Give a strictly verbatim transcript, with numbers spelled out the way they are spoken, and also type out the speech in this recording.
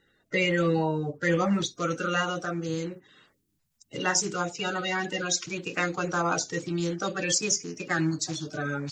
Pero, pero vamos, por otro lado también la situación obviamente no es crítica en cuanto a abastecimiento, pero sí es crítica en muchas otras